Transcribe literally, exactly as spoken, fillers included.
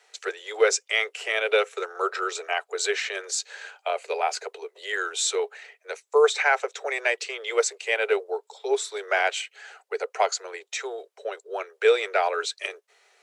for the U S and Canada for the mergers and acquisitions uh, for the last couple of years. So in the first half of twenty nineteen, U S and Canada were closely matched with approximately two point one billion dollars, and